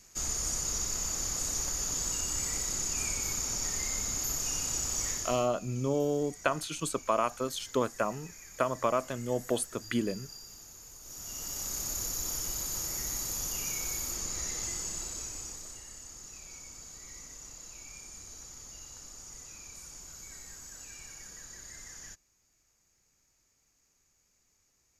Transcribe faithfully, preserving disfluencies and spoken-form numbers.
А, но там всъщност апарата, защо е там? Там апаратът е много по-стабилен.